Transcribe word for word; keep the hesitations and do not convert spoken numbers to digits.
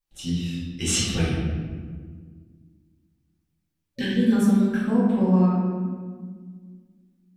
actifs et citoyens. Je vis dans un micro pour